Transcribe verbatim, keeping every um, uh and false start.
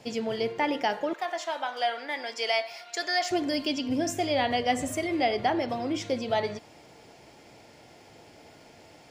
KG মূল্যের তালিকা। কলকাতা সহ বাংলার অন্যান্য জেলায় চোদ্দ দশমিক দুই কেজি গৃহস্থলী রান্নার গ্যাসের সিলিন্ডারের দাম এবং উনিশ কেজি বাণিজ্যিক